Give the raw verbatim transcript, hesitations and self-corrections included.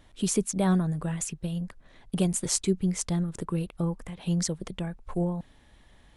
She sits down on the grassy bank, against the stooping stem of the great oak that hangs over the dark pool.